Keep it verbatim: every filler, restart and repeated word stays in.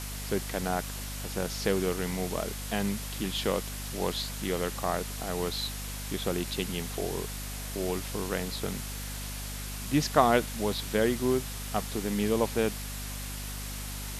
so it can act as a pseudo removal, and Killshot was the other card I was usually changing for Fall for Ransom. This card was very good up to the middle of the